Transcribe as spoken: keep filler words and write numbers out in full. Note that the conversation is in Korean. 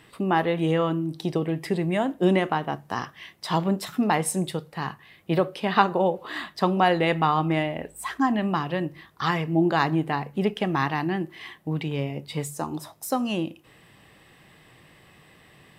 분말을 예언 기도를 들으면 은혜 받았다. 저분 참 말씀 좋다. 이렇게 하고 정말 내 마음에 상하는 말은 아, 뭔가 아니다. 이렇게 말하는 우리의 죄성, 속성이